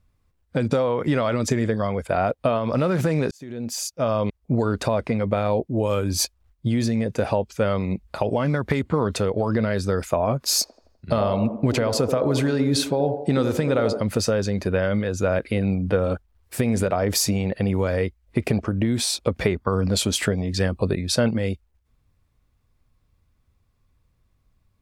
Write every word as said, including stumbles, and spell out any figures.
And so, you know, I don't see anything wrong with that. Um, another thing that students um, were talking about was using it to help them outline their paper or to organize their thoughts, um, which I also thought was really useful. You know, the thing that I was emphasizing to them is that in the things that I've seen anyway, it can produce a paper, and this was true in the example that you sent me,